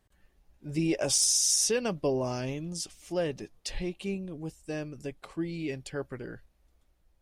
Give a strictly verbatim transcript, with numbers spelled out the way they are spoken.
The Assiniboines fled, taking with them the Cree interpreter.